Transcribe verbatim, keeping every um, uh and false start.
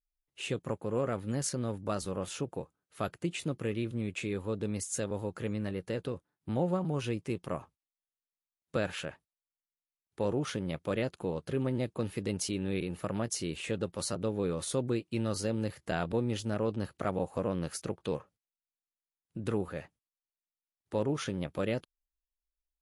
що прокурора внесено в базу розшуку, фактично прирівнюючи його до місцевого криміналітету, мова може йти про: перше. Порушення порядку отримання конфіденційної інформації щодо посадової особи іноземних та або міжнародних правоохоронних структур. Друге. Порушення порядку